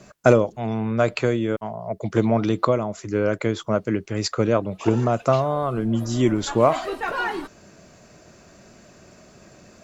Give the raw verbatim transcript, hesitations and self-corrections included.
Alors, on accueille, heu, en en complément de l'école, hein, on fait de l'accueil, ce qu'on appelle le périscolaire, donc le matin, le midi et le soir.